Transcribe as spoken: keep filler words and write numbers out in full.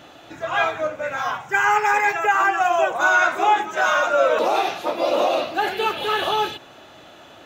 চালো